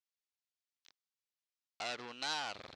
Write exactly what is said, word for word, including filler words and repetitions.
Arunar.